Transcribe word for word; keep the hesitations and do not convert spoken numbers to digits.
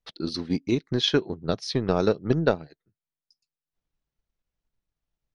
sowie ethnische und nationale Minderheiten.